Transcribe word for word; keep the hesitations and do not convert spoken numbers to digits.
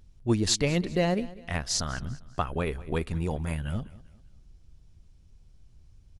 "Will you stand it, Daddy?" asked Simon, by way of waking the old man up.